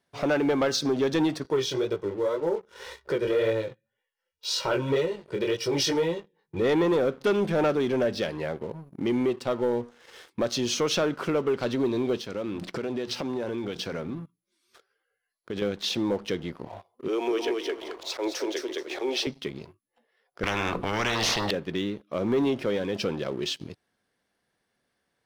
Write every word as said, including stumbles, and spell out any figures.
하나님의 말씀을 여전히 듣고 있음에도 불구하고 그들의 삶에, 그들의 중심에 내면에 어떤 변화도 일어나지 않냐고 밋밋하고 마치 소셜 클럽을 가지고 있는 것처럼 그런 데 참여하는 것처럼 그저 침묵적이고 의무적이고 상투적이고 형식적인 그런 오랜 신자들이 엄연히 교회 안에 존재하고 있습니다.